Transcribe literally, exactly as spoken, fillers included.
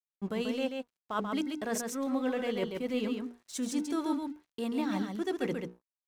മുംബൈയിലെ public rest റൂമുകളുടെ ലഭ്യതയും ശുചിത്വവും എന്നെ അത്ഭുതപ്പെടുത്തി.